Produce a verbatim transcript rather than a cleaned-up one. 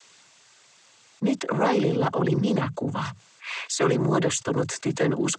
Nyt Raililla oli minäkuva. Se oli muodostunut tytön uskosta.